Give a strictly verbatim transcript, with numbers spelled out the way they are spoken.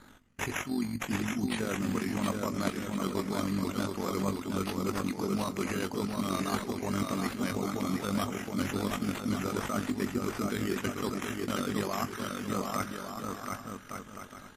Хисуjící účelem že napadne rozhodnání možné sledovat skutečnosti formula to, že jako náš oponent a my jeho oponentem a nesouhlasím s devadesát pět procent, že to dělá, tak